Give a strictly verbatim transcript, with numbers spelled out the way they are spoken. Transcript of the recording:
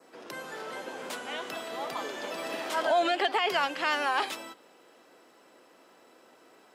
我们可太想看了。